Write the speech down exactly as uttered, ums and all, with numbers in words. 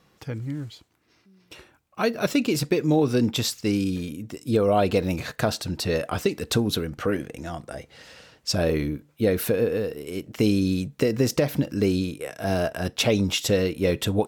ten years. I, I think it's a bit more than just the, the your eye getting accustomed to it. I think the tools are improving, aren't they? So, you know, for uh, it, the, the there's definitely a, a change to, you know, to what